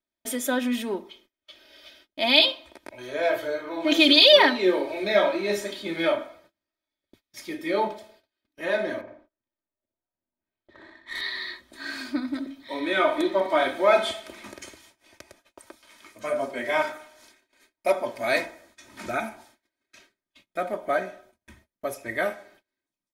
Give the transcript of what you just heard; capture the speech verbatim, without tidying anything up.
Vai ser só Juju. Hein? É, foi bom. Você queria? Eu. Mel, e esse aqui, Mel? Esse aqui é teu? É, Mel. Ô, Mel, e o papai, pode? Papai pode pegar? Tá, papai? Dá? Tá, papai? Posso pegar?